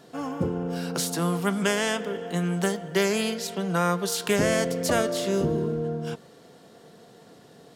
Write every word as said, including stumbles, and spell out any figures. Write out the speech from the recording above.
I still remember in the days when I was scared to touch you.